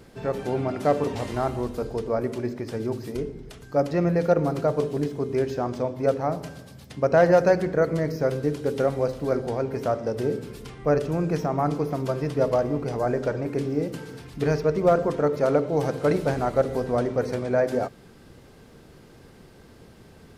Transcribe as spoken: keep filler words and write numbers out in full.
Truck को Mankapur भवनान road पर कोतवाली पुलिस के सहयोग से कब्जे में लेकर मनकापुर पुलिस को देर शाम सौंप दिया था। बताया जाता है कि ट्रक में एक संदिग्ध ड्रम वस्तु अल्कोहल के साथ लदे परचून के सामान को संबंधित व्यापारियों के हवाले करने के लिए बृहस्पतिवार को ट्रक चालक को हथकड़ी पहनाकर कोतवाली परिसर में लाया गया।